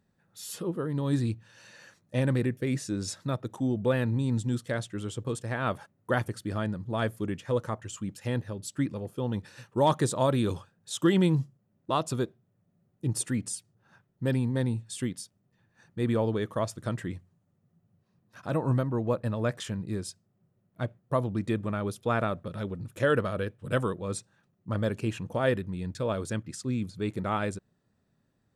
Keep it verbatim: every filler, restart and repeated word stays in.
So very noisy. Animated faces, not the cool, bland means newscasters are supposed to have. Graphics behind them, live footage, helicopter sweeps, handheld, street-level filming, raucous audio, screaming, lots of it in streets. Many, many streets. Maybe all the way across the country. I don't remember what an election is. I probably did when I was flat out, but I wouldn't have cared about it, whatever it was. My medication quieted me until I was empty sleeves, vacant eyes.